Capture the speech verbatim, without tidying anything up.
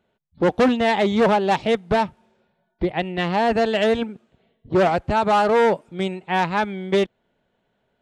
وقلنا أيها الأحبة بأن هذا العلم يعتبر من أهم